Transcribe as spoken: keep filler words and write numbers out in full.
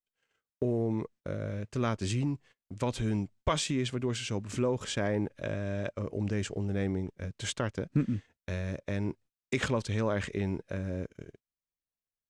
om uh, te laten zien wat hun passie is, waardoor ze zo bevlogen zijn uh, om deze onderneming uh, te starten. Mm-mm. Uh, en ik geloof er heel erg in, uh,